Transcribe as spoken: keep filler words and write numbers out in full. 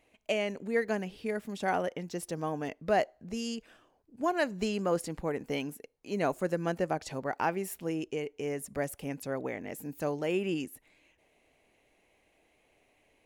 And we're going to hear from Charlotte in just a moment. But the one of the most important things, you know, for the month of October, obviously it is breast cancer awareness. And so ladies,